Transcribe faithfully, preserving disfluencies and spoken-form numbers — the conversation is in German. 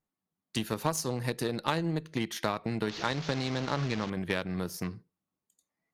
Die Verfassung hätte in allen Mitgliedstaaten durch Einvernehmen angenommen werden müssen.